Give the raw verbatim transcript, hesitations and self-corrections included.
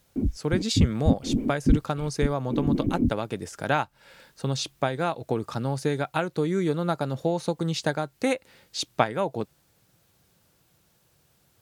それ自身も失敗する可能性はもともとあったわけですから、その失敗が起こる可能性があるという世の中の法則に従って失敗が起こる。